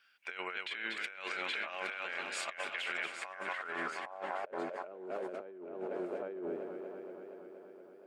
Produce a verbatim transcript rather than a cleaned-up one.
There were two thousand armed men scattered through the palm trees.